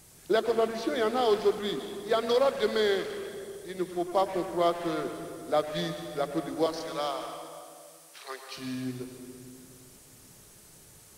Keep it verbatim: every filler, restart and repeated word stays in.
Les contradictions, il y en a aujourd'hui, il y en aura demain. Il ne faut pas qu'on croie que la vie de la Côte d'Ivoire sera tranquille,